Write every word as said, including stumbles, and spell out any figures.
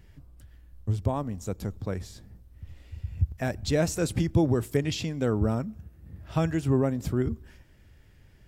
There was bombings that took place. At just as people were finishing their run, hundreds were running through,